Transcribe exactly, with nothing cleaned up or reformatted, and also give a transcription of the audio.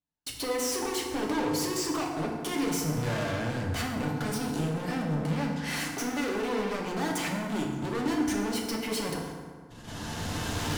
숙제를 쓰고 싶어도 쓸 수가 없게 되었습니다. 네. 단 몇 가지 예가 있는데요. 군대 의료 인력이나 장비, 이거는 붉은 십자 표시에도